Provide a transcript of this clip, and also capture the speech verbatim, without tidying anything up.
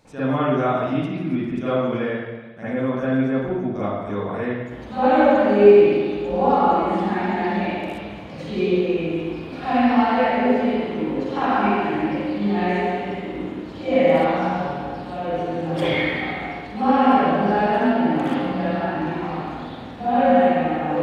ဆရာမတွေကအရေးကြီးသူတွေဖြစ်ကြောင်းကိုလည်းနိုင်ငံတော်တိုင်ပင်ခံပုဂ္ဂိုလ်ကပြောပါတယ်။ဘာလို့လဲဘောအောင်ဆိုင်တဲ့အခြေခံပါတဲ့ဥစ္စာကိုချပေးနိုင်တဲ့ဒီနိုင်ဖြစ်ရတာဘာလို့လဲမာရဘာသာနဲ့ဘာသာနဲ့ဘာလို့လဲ